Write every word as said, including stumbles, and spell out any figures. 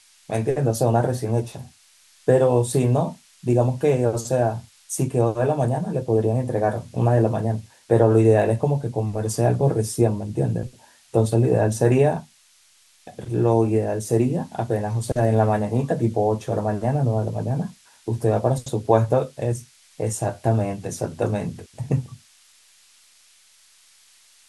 ¿me entiendes? O sea, una recién hecha. Pero si no, digamos que, o sea, si quedó de la mañana, le podrían entregar una de la mañana. Pero lo ideal es como que comerse algo recién, ¿me entiendes? Entonces lo ideal sería, lo ideal sería apenas, o sea, en la mañanita, tipo ocho de la mañana, nueve de la mañana, usted va para su puesto, es exactamente, exactamente.